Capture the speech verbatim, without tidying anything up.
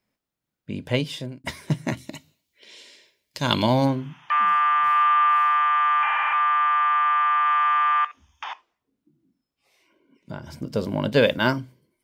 Be patient. Come on. That doesn't want to do it now.